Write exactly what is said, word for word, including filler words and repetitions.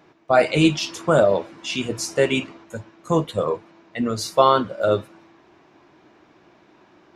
By age twelve she had studied the koto and was fond of